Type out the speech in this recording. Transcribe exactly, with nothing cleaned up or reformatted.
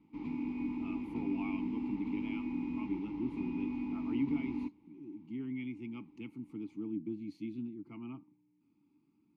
uh, for a while and looking to get out and probably let loose a little bit. Are, are you guys gearing anything up different for this really busy season that you're coming up?